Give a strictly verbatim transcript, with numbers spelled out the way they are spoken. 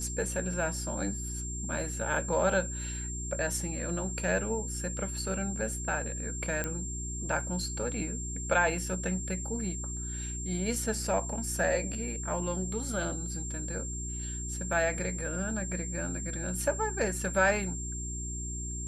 especializações, mas agora, assim, eu não quero ser professora universitária, eu quero dar consultoria. E para isso eu tenho que ter currículo. E isso você só consegue ao longo dos anos, entendeu? Você vai agregando, agregando, agregando. Você vai ver, você vai